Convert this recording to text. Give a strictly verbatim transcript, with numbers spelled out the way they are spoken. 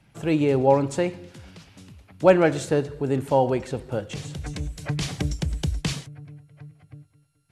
Three-year warranty, when registered within four weeks of purchase.